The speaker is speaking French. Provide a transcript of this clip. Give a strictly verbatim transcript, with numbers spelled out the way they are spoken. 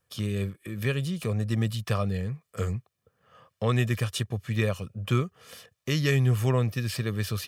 qui est véridique. On est des Méditerranéens, un. On est des quartiers populaires, deux. Et il y a une volonté de s'élever socialement.